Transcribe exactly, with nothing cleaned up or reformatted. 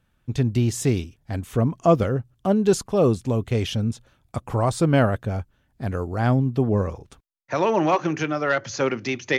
Washington, D C, and from other undisclosed locations across America and around the world. Hello and welcome to another episode of Deep State